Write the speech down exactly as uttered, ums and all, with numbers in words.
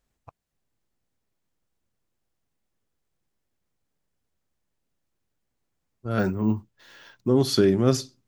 Ah, não, não sei, mas.